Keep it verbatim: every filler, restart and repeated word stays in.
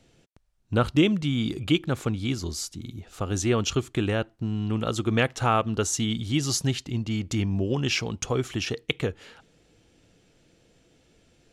Nachdem die Gegner von Jesus, die Pharisäer und Schriftgelehrten, nun also gemerkt haben, dass sie Jesus nicht in die dämonische und teuflische Ecke